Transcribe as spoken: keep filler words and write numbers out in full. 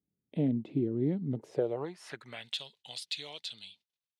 Anterior maxillary segmental osteotomy.